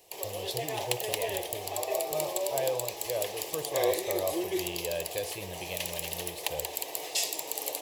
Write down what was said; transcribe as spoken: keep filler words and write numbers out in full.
Um, so yeah. Well, I only, yeah, the first one I'll start off would be uh, Jesse in the beginning when he moves to